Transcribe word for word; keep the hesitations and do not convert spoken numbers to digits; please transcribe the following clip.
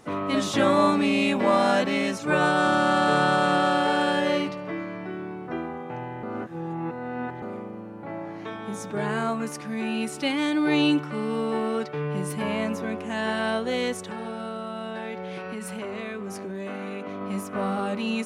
and show me what is right. His brow was creased and wrinkled, his hands were calloused hard, his hair was gray, his body